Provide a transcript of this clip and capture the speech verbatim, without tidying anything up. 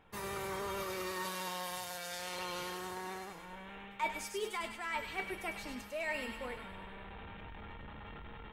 At the speeds I drive, head protection is very important.